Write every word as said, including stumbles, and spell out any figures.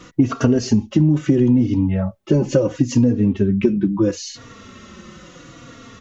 يتقلاسن timufirin igenni, tansa ɣef i ttnadint deg wass.